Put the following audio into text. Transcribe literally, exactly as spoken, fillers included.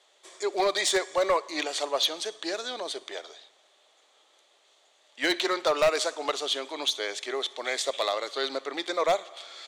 Uno dice, bueno, ¿y la salvación se pierde o no se pierde? Y hoy quiero entablar esa conversación con ustedes, quiero exponer esta palabra. Entonces, ¿me permiten orar?